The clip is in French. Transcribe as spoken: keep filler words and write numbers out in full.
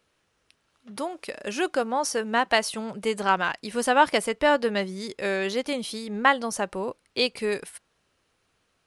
Donc, je commence ma passion des dramas. Il faut savoir qu'à cette période de ma vie, euh, j'étais une fille mal dans sa peau et que